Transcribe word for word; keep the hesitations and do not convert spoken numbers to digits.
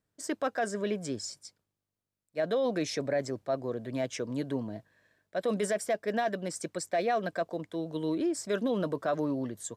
Часы показывали десять. Я долго еще бродил по городу, ни о чем не думая. Потом безо всякой надобности постоял на каком-то углу и свернул на боковую улицу.